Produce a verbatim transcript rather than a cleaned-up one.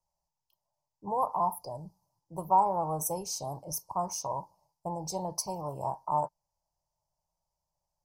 More often, the virilization is partial and the genitalia are